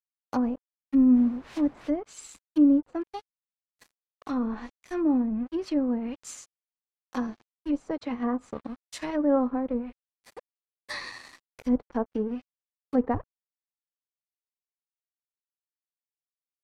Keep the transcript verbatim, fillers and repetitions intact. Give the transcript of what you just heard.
Oh wait, mm, what's this? You need something? Aw, come on, use your words. Uh, you're such a hassle. Try a little harder. Good puppy. Like that?